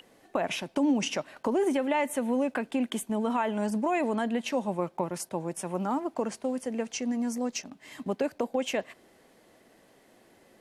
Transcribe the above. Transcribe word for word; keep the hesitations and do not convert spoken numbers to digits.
Перше, тому що коли з'являється велика кількість нелегальної зброї, вона для чого використовується? Вона використовується для вчинення злочину. Бо той, хто хоче